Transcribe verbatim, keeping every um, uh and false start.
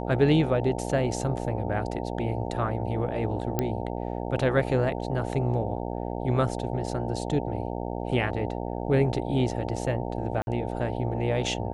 I believe I did say something about its being time he were able to read, but I recollect nothing more. You must have misunderstood me, he added, willing to ease her descent to the valley of her humiliation